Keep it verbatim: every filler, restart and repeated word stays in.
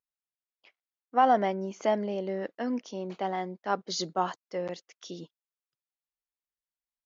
Valamennyi szemlélő önkéntelen tapsba tört ki.